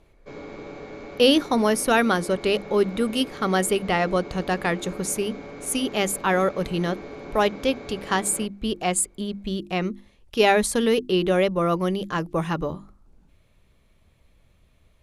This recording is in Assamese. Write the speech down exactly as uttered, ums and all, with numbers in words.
এই সময়ছোৱাৰ মাজতে ঔদ্যোগিক সামাজিক দায়বদ্ধতা কাৰ্যসূচী চি এছ আৰৰ অধীনত প্ৰত্যেক তীখা C P S E P M কেয়াৰ্ছলৈ এইদৰে বৰঙণি আগবঢ়াবঃ